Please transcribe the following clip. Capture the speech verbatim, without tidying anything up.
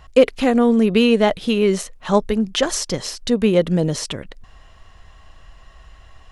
It can only be that he is helping justice to be administered.